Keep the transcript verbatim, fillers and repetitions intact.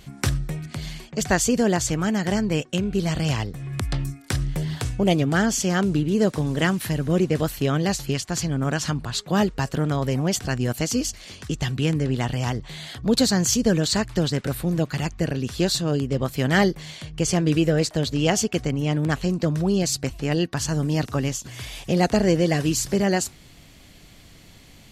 Esta ha sido la Semana Grande en Vila-real. Un año más se han vivido con gran fervor y devoción las fiestas en honor a San Pascual, patrono de nuestra diócesis y también de Vila-real. Muchos han sido los actos de profundo carácter religioso y devocional que se han vivido estos días y que tenían un acento muy especial el pasado miércoles. En la tarde de la víspera, las